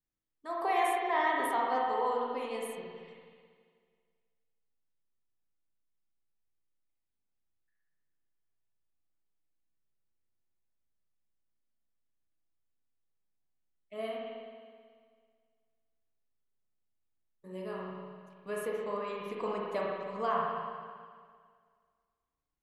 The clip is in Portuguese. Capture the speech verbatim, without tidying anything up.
Não conheço nada, Salvador, não conheço. É, legal. Você foi, ficou muito tempo por lá?